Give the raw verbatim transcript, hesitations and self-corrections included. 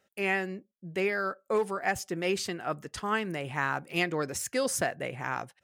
and their overestimation of the time they have and or the skill set they have